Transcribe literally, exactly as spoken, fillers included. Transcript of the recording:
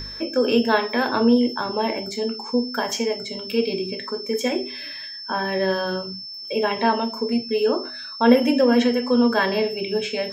তো এই গানটা আমি আমার একজন খুব কাছের একজনকে ডেডিকেট করতে চাই। আর এই গানটা আমার খুবই প্রিয়। অনেকদিন তোমাদের সাথে কোনো গানের ভিডিও শেয়ার